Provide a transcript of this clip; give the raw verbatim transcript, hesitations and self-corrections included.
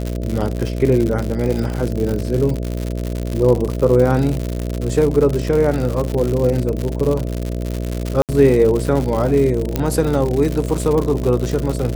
مع التشكيل اللي عند عماد النحاس بينزله اللي هو بيختاره. يعني انا شايف جراديشار يعني الاقوى اللي هو ينزل بكره، قصدي وسام ابو علي. ومثلا لو يدي فرصه برضه لجراديشار مثلا